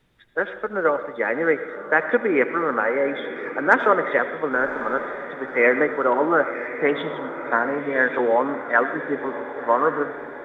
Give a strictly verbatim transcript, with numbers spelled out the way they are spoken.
This putting it off to January, that could be April in my eyes, and that's unacceptable now at the minute, to be fair, like with all the patients and planning here and so on, elderly people, vulnerable